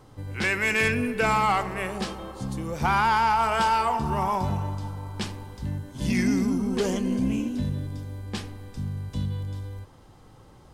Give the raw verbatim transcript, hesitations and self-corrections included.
Living in darkness to hide our wrong, you and me.